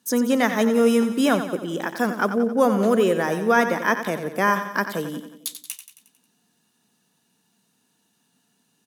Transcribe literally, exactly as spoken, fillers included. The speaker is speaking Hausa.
sun gina hanyoyin biyan kuɗi akan abubuwan more rayuwa da aka riga aka yi.